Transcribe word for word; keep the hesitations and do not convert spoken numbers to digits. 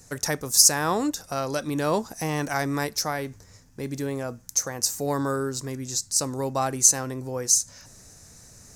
type of sound, uh, let me know, and I might try maybe doing a Transformers, maybe just some robot-y sounding voice.